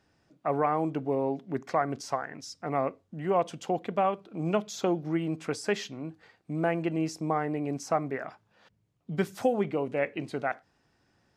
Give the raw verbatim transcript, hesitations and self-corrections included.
around the world with climate science, and uh, you are to talk about not so green transition, manganese mining in Zambia. Before we go there into that,